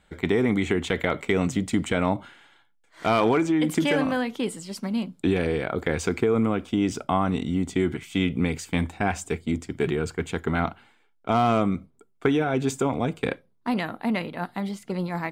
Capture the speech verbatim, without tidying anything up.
Dating, be sure to check out Kaylin's YouTube channel. Uh, what is your it's YouTube Kaylin channel? It's Kaylin Miller Keys. It's just my name. Yeah, yeah, yeah. Okay, so Kaylin Miller Keys on YouTube. She makes fantastic YouTube videos. Go check them out. Um, but yeah, I just don't like it. I know. I know you don't. I'm just giving you a hard